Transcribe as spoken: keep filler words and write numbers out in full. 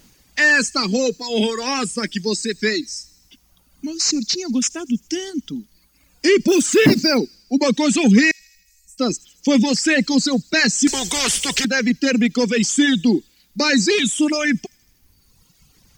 esta roupa horrorosa que você fez. Mas o senhor tinha gostado tanto. Impossível! Uma coisa horrível. Foi você com seu péssimo gosto que deve ter me convencido. Mas isso não importa.